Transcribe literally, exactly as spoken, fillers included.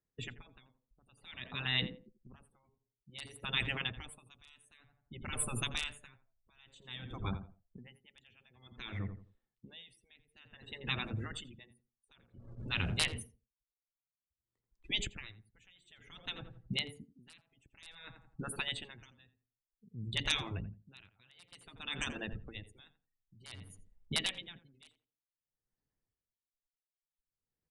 się plątał, no to sorry, ale po prostu jest to nagrywane prosto z O B S-a i prosto z O B S-a poleci na YouTube'a, więc nie będzie żadnego montażu. No i w sumie chcę ten film dla was wrzucić, więc sorry. Dobra, więc Twitch Prime. Słyszeliście już o tym, więc za Twitch Prime'a dostaniecie nagrody w G T A Online. Dobra, ale jakie są to nagrody, najpierw powiedzmy. Więc jeden milion dwieście